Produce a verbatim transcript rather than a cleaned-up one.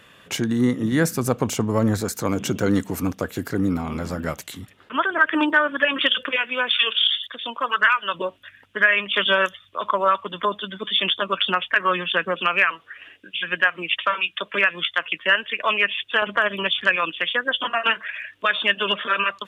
Czyli jest to zapotrzebowanie ze strony czytelników na takie kryminalne zagadki. Może na kryminały wydaje mi się, że pojawiła się już stosunkowo dawno, bo wydaje mi się, że około roku dwa tysiące trzynastego już jak rozmawiałam z wydawnictwami, to pojawił się taki trend i on jest coraz bardziej nasilający się. Zresztą mamy właśnie dużo formatów